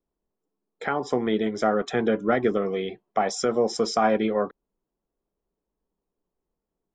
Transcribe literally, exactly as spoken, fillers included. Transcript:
Council meetings are attended regularly by civil society organizations.